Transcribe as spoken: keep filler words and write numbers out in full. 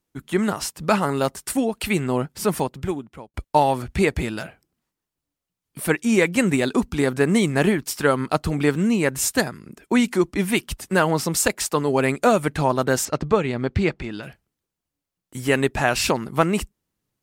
sjukgymnast behandlat två kvinnor som fått blodpropp av p-piller. För egen del upplevde Nina Rutström att hon blev nedstämd och gick upp i vikt när hon som sextonåring övertalades att börja med p-piller. Jenny Persson var nitton